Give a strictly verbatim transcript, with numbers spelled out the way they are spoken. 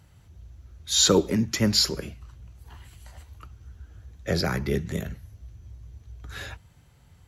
so intensely as I did then.